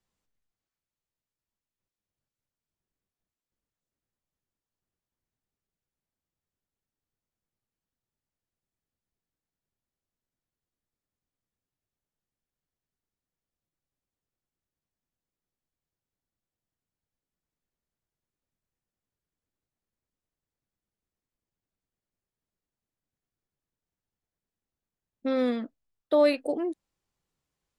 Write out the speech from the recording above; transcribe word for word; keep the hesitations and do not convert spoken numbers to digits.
Ừ, tôi cũng